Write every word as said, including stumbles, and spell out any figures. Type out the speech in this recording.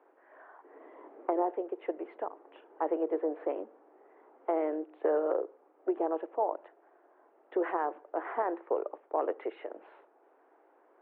And I think it should be stopped. I think it is insane. And uh, we cannot afford to have a handful of politicians